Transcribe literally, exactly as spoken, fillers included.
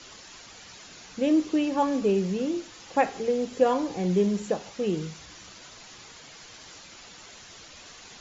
Lim Quee Hong Daisy, Quek Ling Kiong and Lim Seok Hui.